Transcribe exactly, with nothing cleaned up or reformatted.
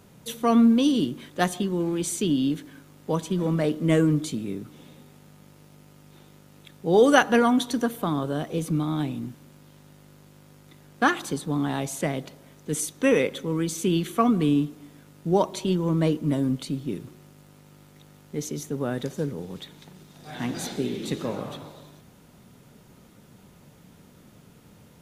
It's from me that he will receive what he will make known to you. All that belongs to the Father is mine. That is why I said, the Spirit will receive from me what he will make known to you. This is the word of the Lord. Thanks be to God.